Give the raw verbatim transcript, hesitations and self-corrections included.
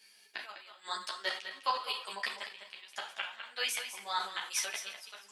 pero había un montón de tiempo y como que entendía que yo estaba trabajando y se acomodaban a mis horarios.